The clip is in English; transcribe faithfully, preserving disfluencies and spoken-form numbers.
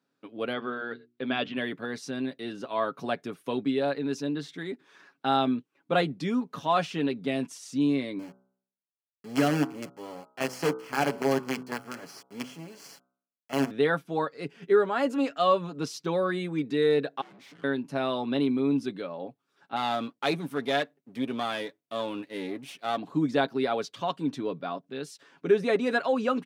whatever imaginary person is our collective phobia in this industry. Um, but I do caution against seeing young people as so categorically different a species. And therefore, it, it reminds me of the story we did Share and Tell many moons ago. Um, I even forget, due to my own age, um, who exactly I was talking to about this. But it was the idea that, oh, young